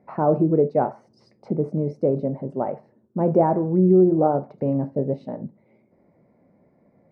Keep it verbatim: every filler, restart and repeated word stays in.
how he would adjust to this new stage in his life. My dad really loved being a physician.